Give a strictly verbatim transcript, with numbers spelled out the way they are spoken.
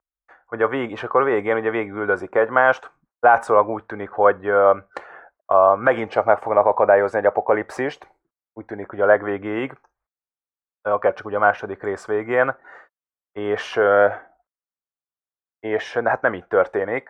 hogy a vég, és akkor a végén ugye végigüldözik egymást, látszólag úgy tűnik, hogy uh, uh, megint csak meg fognak akadályozni egy apokalipszist, úgy tűnik, hogy a legvégéig, akár csak ugye a második rész végén, és, uh, és hát nem így történik,